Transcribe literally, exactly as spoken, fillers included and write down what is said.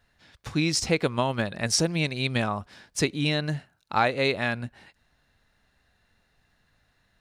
please take a moment and send me an email to Ian, I A N,